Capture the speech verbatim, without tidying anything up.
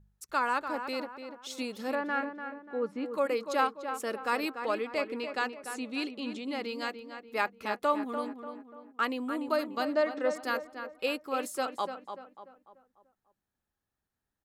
काळाखातीर श्रीधरनान कोझिकोडेच्या सरकारी पॉलिटेक्निकांत सिव्हिल इंजिनियरिंगांत व्याख्यातो म्हणून आनी मुंबय बंदर ट्रस्टांत एक वर्स